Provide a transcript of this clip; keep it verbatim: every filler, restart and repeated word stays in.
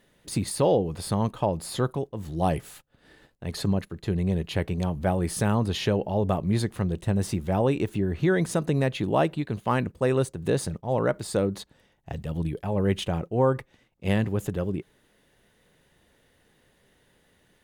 Gypsy Soul with a song called Circle of Life. Thanks so much for tuning in and checking out Valley Sounds, a show all about music from the Tennessee Valley. If you're hearing something that you like, you can find a playlist of this and all our episodes at W L R H dot org and with the W